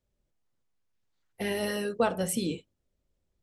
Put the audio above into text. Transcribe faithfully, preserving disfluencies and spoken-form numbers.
Eh, guarda, sì,